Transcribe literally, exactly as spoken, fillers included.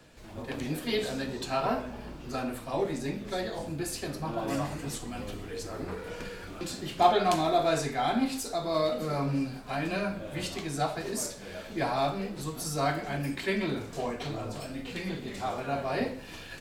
Der Winfried an der Gitarre und seine Frau, die singt gleich auch ein bisschen. Jetzt machen wir aber noch Instrumente, würde ich sagen. Und ich babbel normalerweise gar nichts, aber ähm, eine wichtige Sache ist, wir haben sozusagen einen Klingelbeutel, also eine Klingelgitarre dabei.